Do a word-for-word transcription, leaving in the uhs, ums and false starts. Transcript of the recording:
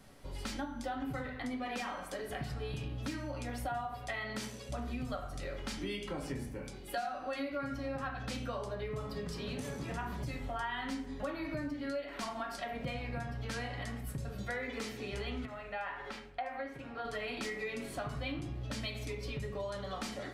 not done for anybody else, that it's actually you, yourself, and what you love to do. Be consistent. So when you're going to have a big goal that you want to achieve, you have to plan when you're going to do it, how much every day you're going to do it, and it's a very good feeling knowing that every single day you're doing something that makes you achieve the goal in the long term.